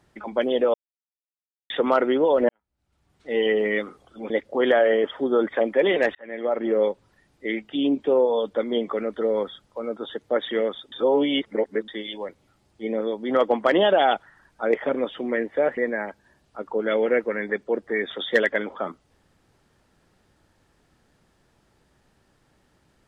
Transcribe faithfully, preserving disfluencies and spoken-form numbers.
mi compañero Omar Vivona, eh, en la Escuela de Fútbol Santa Elena, allá en el barrio El Quinto, también con otros con otros espacios. Hoy, y bueno, vino, vino a acompañar a, a dejarnos un mensaje, a, a colaborar con el deporte social acá en Luján.